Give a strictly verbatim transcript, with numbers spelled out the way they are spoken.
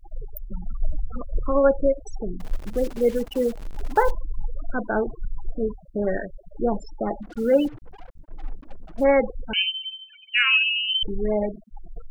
politics and great literature, but about his hair. Yes, that great head of red